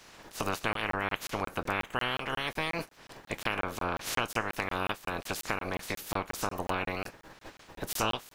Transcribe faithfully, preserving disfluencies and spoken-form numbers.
so there's no interaction with the background or anything. It kind of uh, shuts everything off, and it just kind of makes you focus on the lighting itself.